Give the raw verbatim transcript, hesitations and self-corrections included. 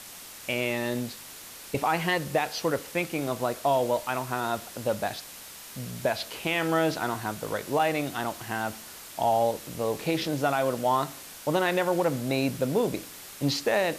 And if I had that sort of thinking of like, oh, well, I don't have the best, best cameras, I don't have the right lighting, I don't have all the locations that I would want, well, then I never would have made the movie. Instead,